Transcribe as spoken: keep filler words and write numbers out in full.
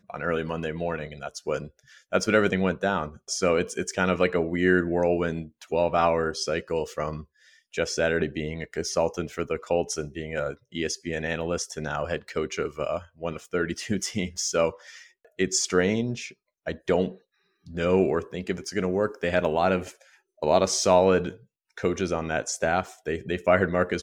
on early Monday morning. And that's when, that's when everything went down. So it's, it's kind of like a weird whirlwind twelve hour cycle from Jeff Saturday being a consultant for the Colts and being a E S P N analyst to now head coach of uh, one of thirty-two teams. So it's strange. I don't know or think if it's going to work. They had a lot of, a lot of solid coaches on that staff. They, they fired Marcus